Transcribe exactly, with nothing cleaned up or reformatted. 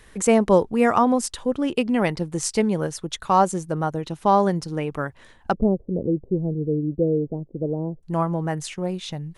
Example, we are almost totally ignorant of the stimulus which causes the mother to fall into labor approximately two hundred eighty days after the last normal menstruation.